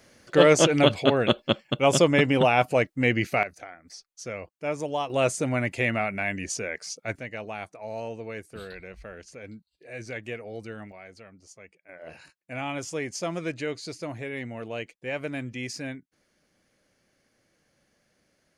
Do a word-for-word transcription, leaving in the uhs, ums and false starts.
gross and abhorrent. It also made me laugh like maybe five times. So that was a lot less than when it came out in ninety-six. I think I laughed all the way through it at first. And as I get older and wiser, I'm just like, ugh. And honestly, some of the jokes just don't hit anymore. Like they have an indecent